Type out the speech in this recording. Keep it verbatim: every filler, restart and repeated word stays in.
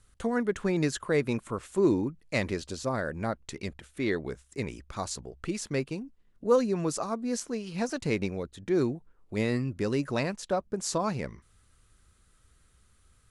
Torn between his craving for food and his desire not to interfere with any possible peacemaking, William was obviously hesitating what to do when Billy glanced up and saw him.